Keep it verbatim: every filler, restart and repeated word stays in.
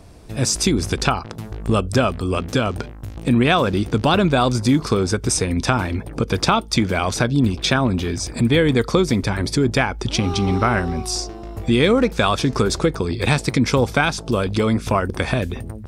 S two is the top. Lub-dub, lub-dub. In reality, the bottom valves do close at the same time, but the top two valves have unique challenges and vary their closing times to adapt to changing environments. The aortic valve should close quickly. It has to control fast blood going far to the head.